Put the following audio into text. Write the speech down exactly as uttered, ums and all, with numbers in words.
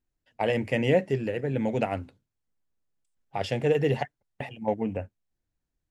على امكانيات اللعيبه اللي موجوده عنده. عشان كده قدر يحقق النجاح اللي موجود ده.